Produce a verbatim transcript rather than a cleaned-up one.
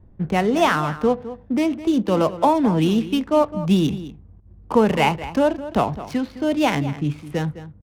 alleato del titolo onorifico di Corrector Totius Orientis.